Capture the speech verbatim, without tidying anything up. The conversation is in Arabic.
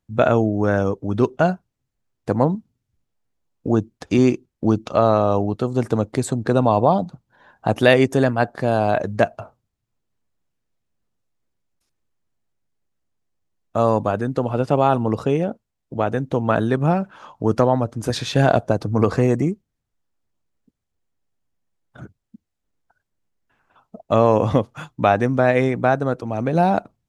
بقى و- ودقة. تمام. وت ايه وت... آه وتفضل تمكسهم كده مع بعض. هتلاقي ايه طلع معاك آه، الدقة. اه بعدين تقوم حاططها بقى على الملوخية. وبعدين تقوم مقلبها. وطبعا ما تنساش الشهقة بتاعت الملوخية دي. اه بعدين بقى ايه بعد ما تقوم عاملها.